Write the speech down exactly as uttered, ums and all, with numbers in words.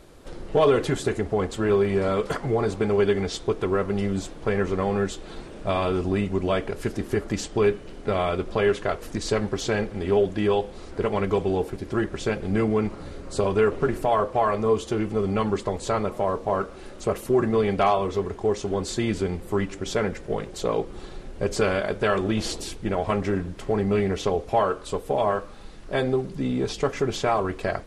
Well, there are two sticking points, really. Uh, one has been the way they're going to split the revenues, players and owners. Uh, the league would like a fifty-fifty split. Uh, the players got fifty-seven percent in the old deal. They don't want to go below fifty-three percent in the new one. So they're pretty far apart on those two, even though the numbers don't sound that far apart. It's about forty million dollars over the course of one season for each percentage point. So it's uh, they're at least you know one hundred twenty million dollars or so apart so far. And the, the uh, structure of the salary cap.